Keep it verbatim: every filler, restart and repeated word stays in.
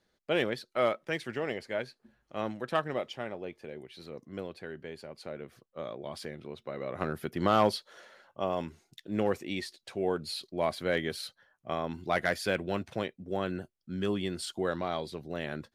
But anyways, uh, thanks for joining us, guys. Um, we're talking about China Lake today, which is a military base outside of uh, Los Angeles by about one hundred fifty miles um, northeast towards Las Vegas. Um, like I said, one point one million square miles of land.